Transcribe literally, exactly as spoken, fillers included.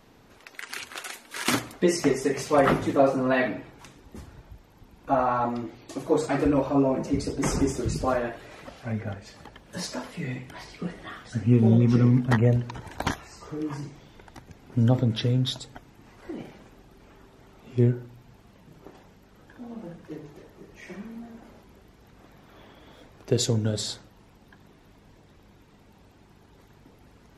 Biscuits that expired in two thousand eleven. Um, of course, I don't know how long it takes for biscuits to expire. Right, guys. The stuff you ate, you got an here, leave them again. That's crazy. Nothing changed. Okay. Here. Oh, the, the, the, the China. This one is